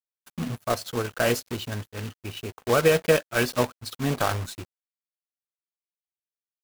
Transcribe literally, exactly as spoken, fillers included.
umfasst sowohl geistliche und weltliche Chorwerke als auch Instrumentalmusik.